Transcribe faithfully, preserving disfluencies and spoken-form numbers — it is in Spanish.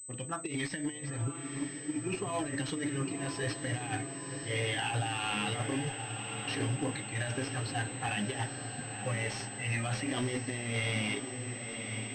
Puerto Plata y en ese mes de julio, incluso ahora en caso de que no quieras esperar eh, a la, a la promoción porque quieras descansar para allá, pues eh, básicamente